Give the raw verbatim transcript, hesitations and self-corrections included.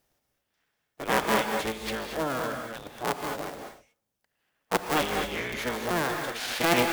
But I might teach your word to the proper way. Or will you use your word to shame